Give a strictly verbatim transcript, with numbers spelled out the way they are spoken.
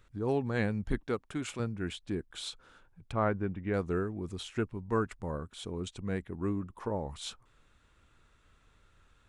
The old man picked up two slender sticks and tied them together with a strip of birch bark so as to make a rude cross.